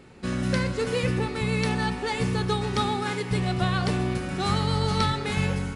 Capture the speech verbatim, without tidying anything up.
That you keep me in a place I don't know anything about.